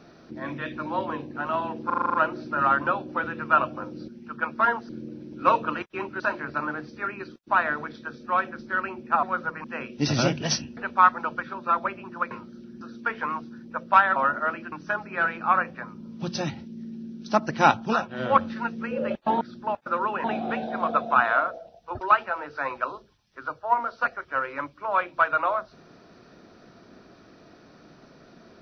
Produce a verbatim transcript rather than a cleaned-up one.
And at the moment, on all fronts, there are no further developments. To confirm locally, interest centers on the mysterious fire which destroyed the Sterling Towers of Indeed. This is uh-huh. it, listen. Department officials are waiting to awaken suspicions to fire or early incendiary origin. What's that? Stop the car. Pull up. Unfortunately, they don't explore the ruin. The only victim of the fire, who light on this angle, is a former secretary employed by the North...